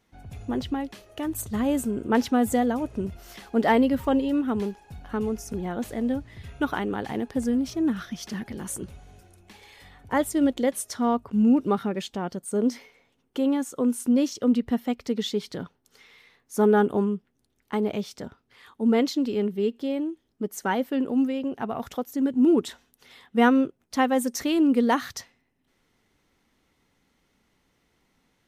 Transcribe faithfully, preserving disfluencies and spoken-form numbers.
manchmal ganz leisen, manchmal sehr lauten. Und einige von ihm haben, haben uns zum Jahresende noch einmal eine persönliche Nachricht dagelassen. Als wir mit Let's Talk Mutmacher gestartet sind, ging es uns nicht um die perfekte Geschichte, sondern um eine echte. Um Menschen, die ihren Weg gehen, mit Zweifeln, Umwegen, aber auch trotzdem mit Mut. Wir haben teilweise Tränen gelacht.